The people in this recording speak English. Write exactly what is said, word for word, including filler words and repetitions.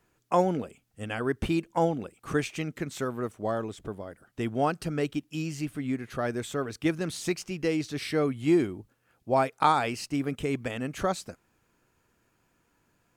Only, and I repeat only, Christian conservative wireless provider. They want to make it easy for you to try their service. Give them sixty days to show you why I, Stephen K. Bannon, trust them.